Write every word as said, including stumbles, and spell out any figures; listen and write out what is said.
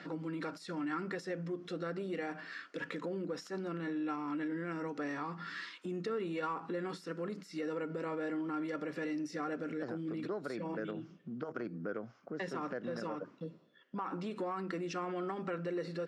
comunicazione, anche se è brutto da dire, perché comunque essendo nella, nell'Unione Europea, in teoria le nostre polizie dovrebbero avere una via preferenziale per le esatto, comunicazioni. Dovrebbero, dovrebbero. Questo esatto, è il termine esatto. Ma dico anche, diciamo, non per delle situazioni